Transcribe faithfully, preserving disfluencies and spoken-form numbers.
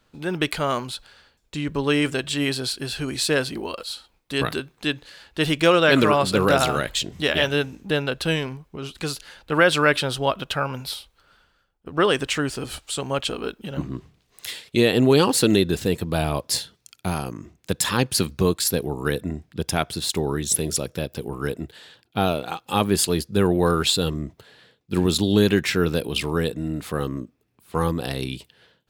then it becomes, do you believe that Jesus is who he says he was? Did right. did, did did he go to that and cross the, the and die? The resurrection. Yeah, yeah, and then, then the tomb was, because the resurrection is what determines really the truth of so much of it, you know. Mm-hmm. Yeah, and we also need to think about um, the types of books that were written, the types of stories, things like that that were written. Uh, obviously, there were some, there was literature that was written from from a